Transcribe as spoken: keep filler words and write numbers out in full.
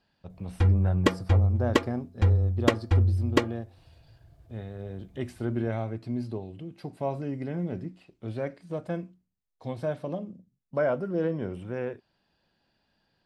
atması bilmem nesi falan derken e, birazcık da bizim böyle e, ekstra bir rehavetimiz de oldu. Çok fazla ilgilenemedik. Özellikle zaten konser falan bayağıdır veremiyoruz ve